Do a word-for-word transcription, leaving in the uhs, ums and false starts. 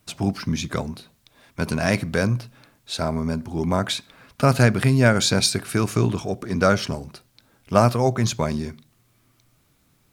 Als beroepsmuzikant. Met een eigen band, samen met broer Max, trad hij begin jaren zestig veelvuldig op in Duitsland. Later ook in Spanje.